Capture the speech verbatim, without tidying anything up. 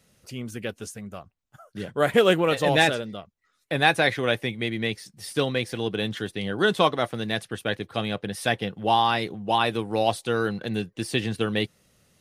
teams to get this thing done. Yeah. Right. Like when it's and all said and done. And that's actually what I think maybe makes still makes it a little bit interesting here. We're going to talk about from the Nets perspective coming up in a second, why, why the roster and, and the decisions they're making